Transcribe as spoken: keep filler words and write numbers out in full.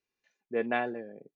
เดือนหน้าเลย